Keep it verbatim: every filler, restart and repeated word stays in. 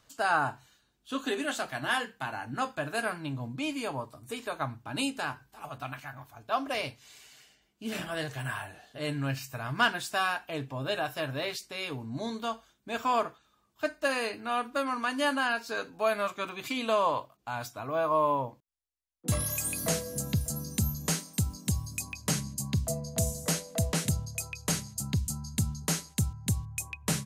suscribiros al canal para no perderos ningún vídeo, botoncito, campanita, todos los botones que hagan falta, hombre. Y lema del canal, en nuestra mano está el poder hacer de este un mundo mejor. Gente, nos vemos mañana, sed buenos que os vigilo. Hasta luego.